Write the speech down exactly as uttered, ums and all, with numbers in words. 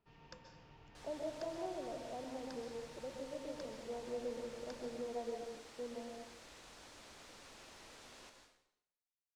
El retablo del altar mayor procede del santuario de Nuestra Señora de Luna.